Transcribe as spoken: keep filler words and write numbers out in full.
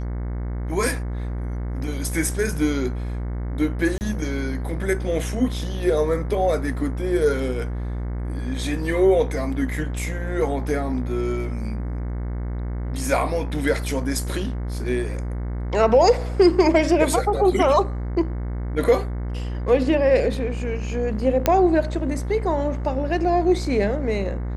Ouais, de cette espèce de, de pays de, complètement fou qui en même temps a des côtés euh, géniaux en termes de culture, en termes de bizarrement d'ouverture d'esprit. C'est Ah bon? Moi, je dirais pour pas ça certains comme ça, trucs. hein. De quoi? Moi, je dirais, je, je, je dirais pas ouverture d'esprit quand je parlerai de la Russie, hein, mais.